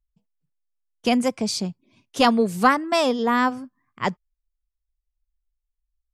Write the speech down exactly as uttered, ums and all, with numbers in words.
כן, זה קשה. כי המובן מאליו,